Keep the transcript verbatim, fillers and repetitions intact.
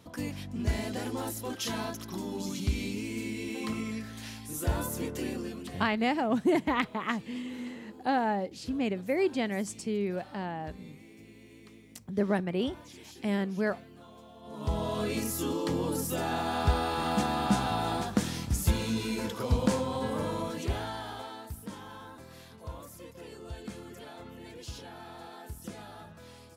Не дарма спочатку їх засвітили. I know. uh, she made it very generous to uh, the remedy, and we're